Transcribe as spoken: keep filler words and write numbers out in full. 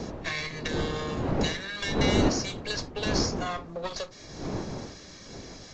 and then मैंने C plus plus आप बोल सकते